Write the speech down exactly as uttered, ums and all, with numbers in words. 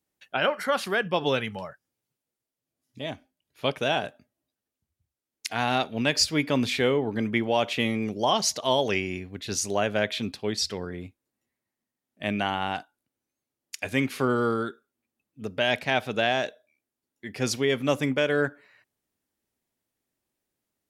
I don't trust Redbubble anymore. Yeah, fuck that. Uh, well, next week on the show, we're going to be watching Lost Ollie, which is the live-action Toy Story. And uh, I think for the back half of that, because we have nothing better,